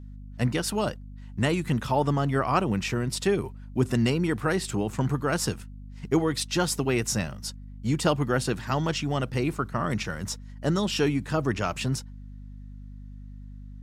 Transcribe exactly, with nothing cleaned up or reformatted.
And guess what? Now you can call them on your auto insurance too with the Name Your Price tool from Progressive. It works just the way it sounds. You tell Progressive how much you want to pay for car insurance, and they'll show you coverage options